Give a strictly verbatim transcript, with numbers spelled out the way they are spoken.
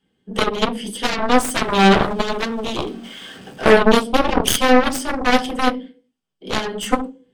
deneyim fikri almazsam yani onlardan bir örnek ne bileyim bir şey almazsam belki de yani çok